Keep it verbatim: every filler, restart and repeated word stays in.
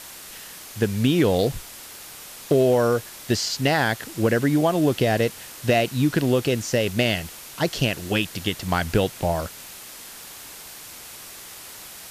the meal or the snack, whatever you want to look at it, that you can look and say, man, I can't wait to get to my Built Bar.